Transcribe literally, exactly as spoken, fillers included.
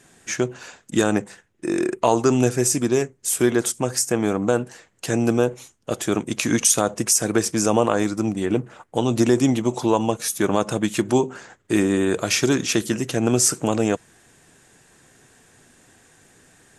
Şu yani e, aldığım nefesi bile süreyle tutmak istemiyorum. Ben kendime atıyorum iki üç saatlik serbest bir zaman ayırdım diyelim. Onu dilediğim gibi kullanmak istiyorum. Ha tabii ki bu e, aşırı şekilde kendimi sıkmadan